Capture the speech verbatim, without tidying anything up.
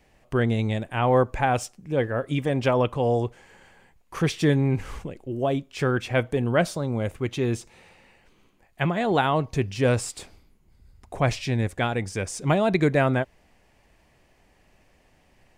bringing in our past, like our evangelical Christian, like white church have been wrestling with, which is, am I allowed to just question if God exists? Am I allowed to go down that?